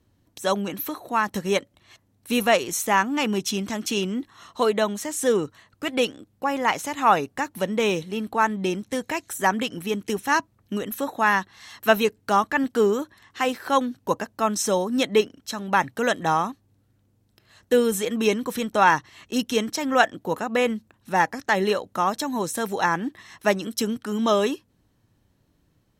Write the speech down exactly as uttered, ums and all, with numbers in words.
do ông Nguyễn Phước Khoa thực hiện. Vì vậy, sáng ngày mười chín tháng chín, Hội đồng xét xử quyết định quay lại xét hỏi các vấn đề liên quan đến tư cách giám định viên tư pháp Nguyễn Phước Khoa và việc có căn cứ hay không của các con số nhận định trong bản kết luận đó. Từ diễn biến của phiên tòa, ý kiến tranh luận của các bên và các tài liệu có trong hồ sơ vụ án và những chứng cứ mới